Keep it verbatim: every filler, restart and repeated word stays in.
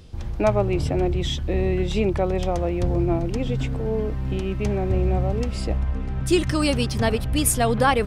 Навалився на ліж... Жінка лежала його на ліжечку, і він на неї навалився. Тільки уявіть, навіть після ударів